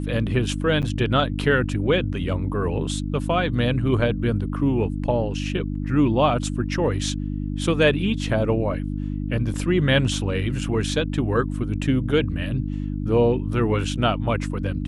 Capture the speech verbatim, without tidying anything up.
and his friends did not care to wed the young girls, the five men who had been the crew of Paul's ship drew lots for choice, so that each had a wife. And the three men slaves were set to work for the two good men, though there was not much for them